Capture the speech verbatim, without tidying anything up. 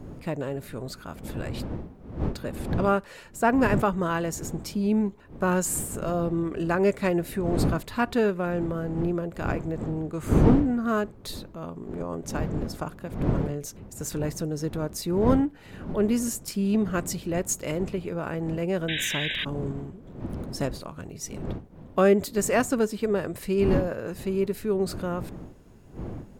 eine Führungskraft vielleicht trifft. Aber sagen wir einfach mal, es ist ein Team, was ähm, lange keine Führungskraft hatte, weil man niemand geeigneten gefunden hat. Ähm, ja, in Zeiten des Fachkräftemangels ist das vielleicht so eine Situation. Und dieses Team hat sich letztendlich über einen längeren Zeitraum selbst organisiert. Und das Erste, was ich immer empfehle für jede Führungskraft,